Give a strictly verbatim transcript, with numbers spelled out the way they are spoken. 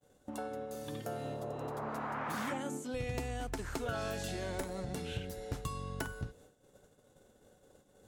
Если ты хочешь